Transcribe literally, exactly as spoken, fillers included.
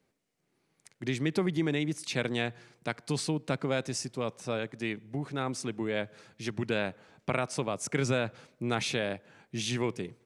Když my to vidíme nejvíc černě, tak to jsou takové ty situace, kdy Bůh nám slibuje, že bude pracovat skrze naše životy.